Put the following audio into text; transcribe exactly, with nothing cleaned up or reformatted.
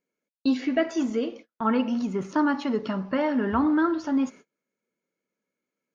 Il fut baptisé en l'église Saint-Matthieu de Quimper le lendemain de sa naissance.